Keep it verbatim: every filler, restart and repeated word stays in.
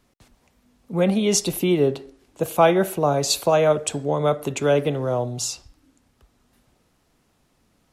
When he is defeated, the Fireflies fly out to warm up the Dragon Realms.